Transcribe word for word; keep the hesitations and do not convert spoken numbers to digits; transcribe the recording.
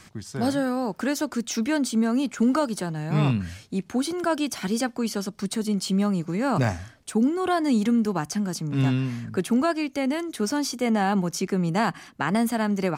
있어요. 맞아요. 그래서 그 주변 지명이 종각이잖아요. 음. 이 보신각이 자리 잡고 있어서 붙여진 지명이고요. 네. 종로라는 이름도 마찬가지입니다. 음. 그 종각일 때는 조선시대나 뭐 지금이나 많은 사람들의